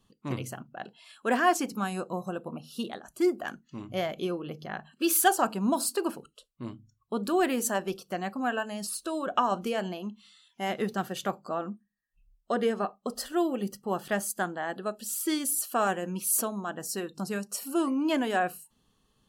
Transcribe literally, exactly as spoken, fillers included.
till mm. exempel. Och det här sitter man ju och håller på med hela tiden mm. eh, i olika, vissa saker måste gå fort. Mm. Och då är det ju så här vikten, jag kommer att ladda en stor avdelning eh, utanför Stockholm. Och det var otroligt påfrestande. Det var precis före midsommar dessutom. Så jag var tvungen att göra